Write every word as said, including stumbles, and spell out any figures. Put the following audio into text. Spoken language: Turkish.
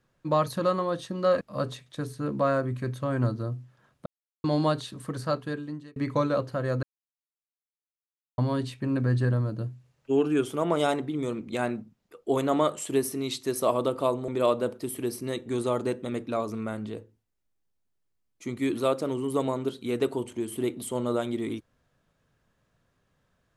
Barcelona maçında açıkçası baya bir kötü oynadı. O maç fırsat verilince bir gol atar ya da ama hiçbirini beceremedi. Doğru diyorsun ama yani bilmiyorum yani oynama süresini işte sahada kalma bir adapte süresini göz ardı etmemek lazım bence. Çünkü zaten uzun zamandır yedek oturuyor sürekli sonradan giriyor ilk.